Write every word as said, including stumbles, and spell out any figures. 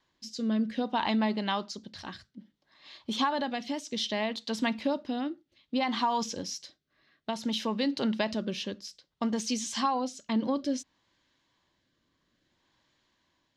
zu meinem Körper einmal genau zu betrachten. Ich habe dabei festgestellt, dass mein Körper wie ein Haus ist, was mich vor Wind und Wetter beschützt. Und dass dieses Haus ein Ort ist,